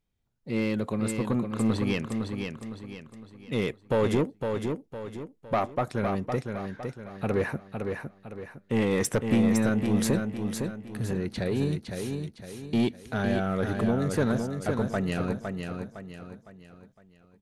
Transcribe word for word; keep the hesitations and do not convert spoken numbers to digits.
Eh, lo conozco, eh, con, conozco con, lo siguiente, con lo siguiente, con lo siguiente, con lo siguiente. Eh, pollo, eh, pollo, pollo, papa, claramente, papa, claramente, arveja, arveja, arveja. Eh, esta piña está dulce, dulce, que se le echa ahí, echa ahí, y ahora sí como mencionas, acompañado, acompañado, acompañado, acompañado, acompañado.